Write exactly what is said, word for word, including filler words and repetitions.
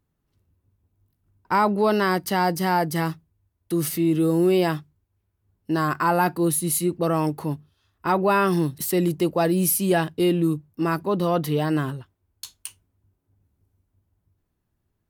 Agwọ na-acha aja aja tụfuru onwe ya n'alaka osisi kpọrọ nkụ. Agwọ ahụ selitekwara isi ya elu ma kụda ọdụ ya n'ala.